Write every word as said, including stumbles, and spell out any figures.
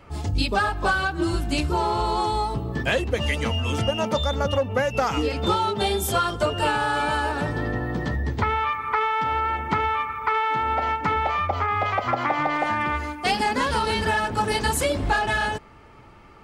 Y Papá Blues dijo: ¡Hey, pequeño Blues, ven a tocar la trompeta! Y él comenzó a tocar. El ganado vendrá corriendo sin parar.